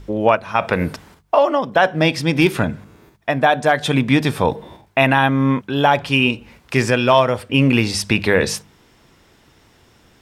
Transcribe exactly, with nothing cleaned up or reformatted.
what happened. Oh no, that makes me different. And that's actually beautiful. And I'm lucky because a lot of English speakers